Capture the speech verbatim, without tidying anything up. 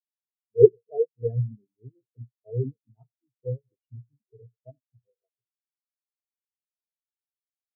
Weltweit werden Millionen von Frauen nach wie vor geschnitten oder zwangsverheiratet.